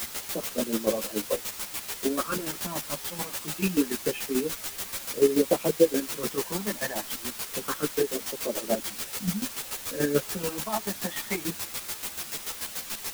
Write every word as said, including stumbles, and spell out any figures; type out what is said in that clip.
تقبل المرض أيضا. وعلى أساس الصورة الكلية للتشخيص يتحدد البروتوكول العلاجي، يتحدد الخطة العلاجية. في بعض التشخيص